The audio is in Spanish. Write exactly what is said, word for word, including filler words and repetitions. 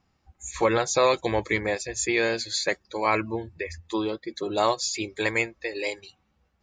Fue lanzado como primer sencillo de su sexto álbum de estudio titulado simplemente Lenny.